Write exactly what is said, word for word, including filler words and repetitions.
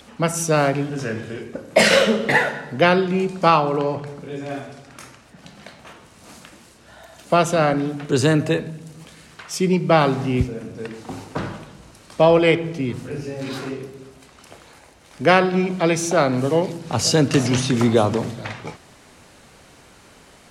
Massari. Presente. Galli Paolo. Presente. Fasani. Presente. Sinibaldi. Presente. Paoletti. Presente. Galli Alessandro. Assente giustificato.